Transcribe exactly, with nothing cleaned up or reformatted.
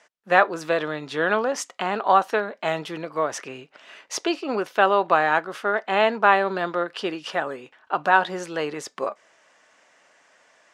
That was veteran journalist and author Andrew Nagorski speaking with fellow biographer and bio member Kitty Kelly about his latest book.